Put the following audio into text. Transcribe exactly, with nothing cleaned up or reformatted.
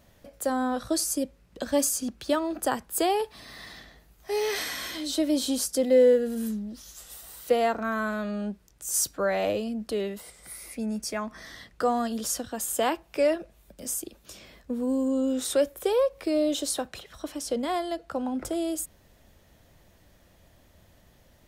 C'est un récipient à thé. Je vais juste le faire un spray de finition quand il sera sec. Si vous souhaitez que je sois plus professionnelle, commentez.